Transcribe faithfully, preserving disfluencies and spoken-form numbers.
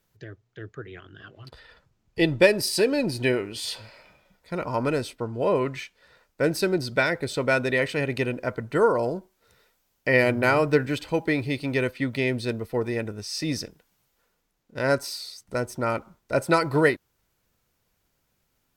they're they're pretty on that one. In Ben Simmons news, kind of ominous from Woj, Ben Simmons' back is so bad that he actually had to get an epidural, and now they're just hoping he can get a few games in before the end of the season. That's that's not that's not great.